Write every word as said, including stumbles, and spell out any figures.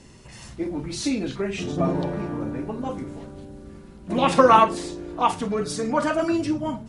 It will be seen as gracious by all people, and they will love you for it. Blot her out afterwards in whatever means you want.